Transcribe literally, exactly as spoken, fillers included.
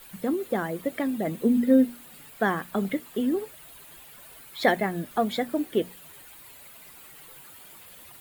chống chọi với căn bệnh ung thư và ông rất yếu, sợ rằng ông sẽ không kịp